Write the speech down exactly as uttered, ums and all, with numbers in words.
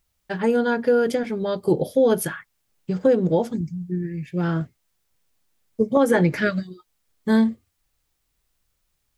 还有那个叫什么《古惑仔》，也会模仿他们，是吧？《古惑仔》你看过吗？嗯，